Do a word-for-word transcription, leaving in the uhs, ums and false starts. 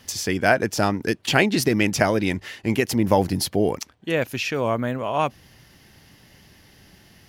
to see that. It's um it changes their mentality and, and gets them involved in sport. Yeah, for sure. I mean, I